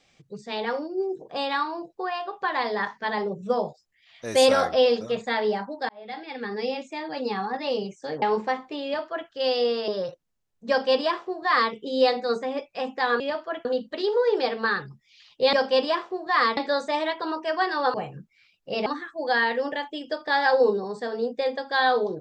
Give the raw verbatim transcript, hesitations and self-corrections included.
O sea, era un, era un juego para la, para los dos. Pero el que Exacto. sabía jugar era mi hermano y él se adueñaba de eso. Era un fastidio porque yo quería jugar y entonces estaba medio por mi primo y mi hermano. Y yo quería jugar, entonces era como que, bueno, va- bueno, era, vamos a jugar un ratito cada uno, o sea, un intento cada uno.